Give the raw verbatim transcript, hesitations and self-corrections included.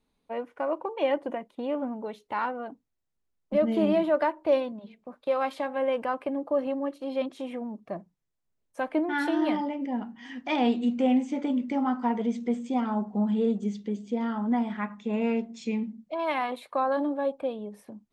Eu ficava com medo daquilo, não gostava. Eu queria É. jogar tênis, porque eu achava legal que não corria um monte de gente junta. Só que não Ah, tinha. legal. É, e tênis você tem que ter uma quadra especial, com rede especial, né? Raquete. É, a escola não vai ter isso.